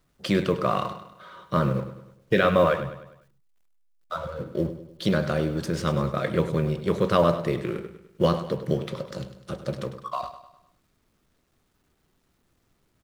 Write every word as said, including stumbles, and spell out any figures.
球とか、あの、寺周り、あの、大きな大仏様が横に、横たわっているワットポートがあったりとか、